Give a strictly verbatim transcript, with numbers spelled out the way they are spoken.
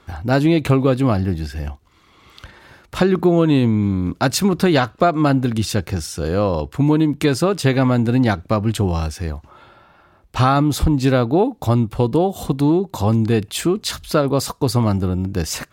나중에 결과 좀 알려주세요. 팔육공오 님, 아침부터 약밥 만들기 시작했어요. 부모님께서 제가 만드는 약밥을 좋아하세요. 밤 손질하고 건포도, 호두, 건대추, 찹쌀과 섞어서 만들었는데 색